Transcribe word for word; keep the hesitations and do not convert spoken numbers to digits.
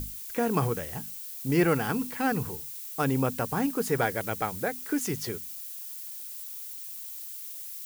नमस्कार महोदया, मेरो नाम खान हो अनि म तपाईँको सेवा गर्न पाउँदा खुसी छु।